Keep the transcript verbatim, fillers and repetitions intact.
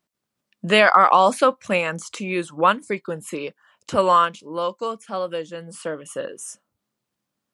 There are also plans to use one frequency to launch local television services.